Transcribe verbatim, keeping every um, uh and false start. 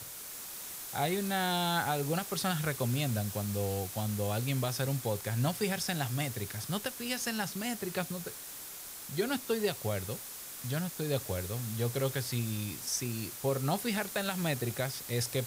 Hay una, algunas personas recomiendan cuando, cuando alguien va a hacer un podcast, no fijarse en las métricas. No te fijes en las métricas. No te... Yo no estoy de acuerdo. Yo no estoy de acuerdo. Yo creo que si, si por no fijarte en las métricas es que